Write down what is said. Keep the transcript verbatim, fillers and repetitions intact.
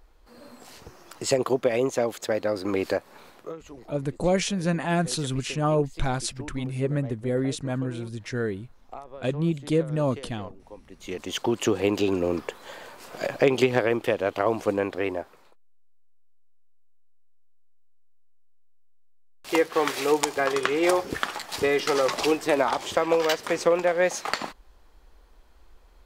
Ist ein Gruppe eins auf zweitausend Meter. Of the questions and answers which now pass between him and the various members of the jury, I need give no account. Ist gut zu handeln und eigentlich ein Rennpferd, der Traum von einem Trainer. Hier kommt Nobel Galileo, der ist schon aufgrund seiner Abstammung was Besonderes.